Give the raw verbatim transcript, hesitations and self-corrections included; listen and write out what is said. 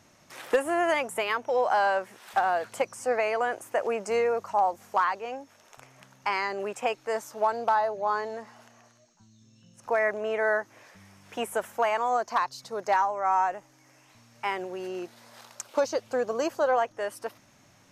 This is an example of uh, tick surveillance that we do called flagging. And we take this one by one square meter piece of flannel attached to a dowel rod, and we push it through the leaf litter like this to